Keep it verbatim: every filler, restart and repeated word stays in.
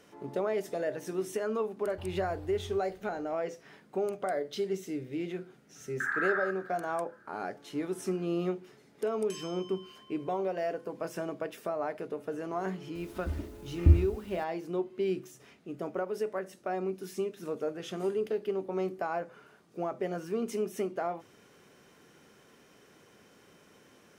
Então é isso, galera. Se você é novo por aqui, já deixa o like pra nós, compartilha esse vídeo, se inscreva aí no canal, ativa o sininho. Tamo junto. E bom, galera, tô passando pra te falar que eu tô fazendo uma rifa de mil reais no Pix. Então pra você participar é muito simples, vou estar deixando o link aqui no comentário. Com apenas vinte e cinco centavos